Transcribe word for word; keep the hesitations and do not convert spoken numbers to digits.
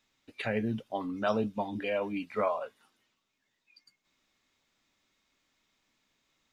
Located on Malibongwe Drive.